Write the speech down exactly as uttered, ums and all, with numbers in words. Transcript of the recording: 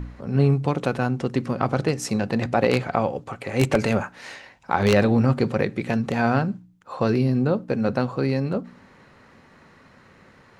No importa tanto tipo, aparte si no tenés pareja, o porque ahí está el tema. Había algunos que por ahí picanteaban, jodiendo, pero no tan jodiendo.